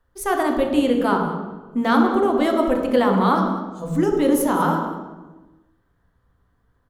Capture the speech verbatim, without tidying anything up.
சாதன பெட்டி இருக்கா? நாம கூட உபயோகப்படுத்திக்கலாமா? அவ்வளோ பெருசா?